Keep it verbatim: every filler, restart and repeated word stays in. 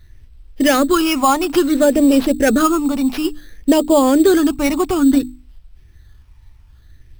రాబోయే వాణిజ్య వివాదం వేసే ప్రభావం గురించి నాకు ఆందోళన పెరుగుతోంది.